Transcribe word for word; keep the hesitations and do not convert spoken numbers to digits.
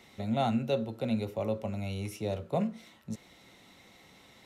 இல்லைங்களா? அந்த புக்கை நீங்கள் ஃபாலோ பண்ணுங்கள், ஈஸியாக இருக்கும்.